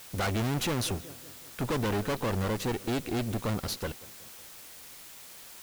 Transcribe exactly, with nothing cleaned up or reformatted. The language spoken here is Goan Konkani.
दागिन्यांची आसूं तुका दरेका कॉर्नराचेर एक एक दुकान आसतलें.